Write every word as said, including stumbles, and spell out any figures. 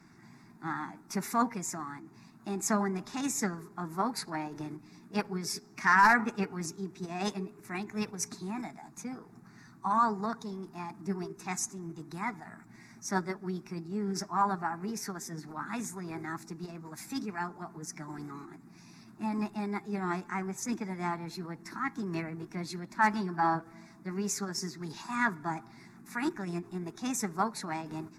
uh, to focus on. And so in the case of, of Volkswagen, it was CARB, it was E P A, and frankly, it was Canada too, all looking at doing testing together so that we could use all of our resources wisely enough to be able to figure out what was going on. And, and you know, I, I was thinking of that as you were talking, Mary, because you were talking about the resources we have, but frankly, in, in the case of Volkswagen,